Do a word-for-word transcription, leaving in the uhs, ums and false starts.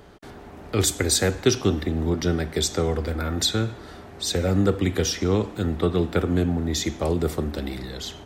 Els preceptes continguts en aquesta ordenança seran d'aplicació en tot el terme municipal de Fontanilles.